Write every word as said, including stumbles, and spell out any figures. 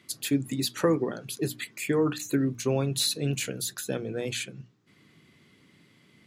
to these programs is procured through joint entrance examination.